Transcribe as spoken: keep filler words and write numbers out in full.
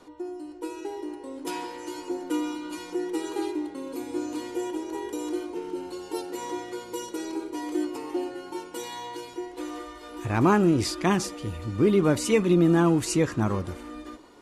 Романы и сказки были во все времена у всех народов.